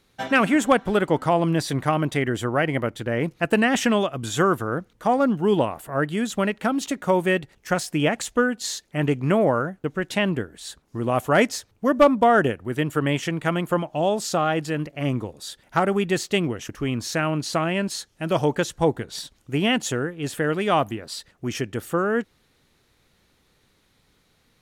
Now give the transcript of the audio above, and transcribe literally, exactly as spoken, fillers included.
Now, here's what political columnists and commentators are writing about today. At the National Observer, Colin Ruloff argues when it comes to COVID, trust the experts and ignore the pretenders. Ruloff writes, "We're bombarded with information coming from all sides and angles. How do we distinguish between sound science and the hocus pocus? The answer is fairly obvious. We should defer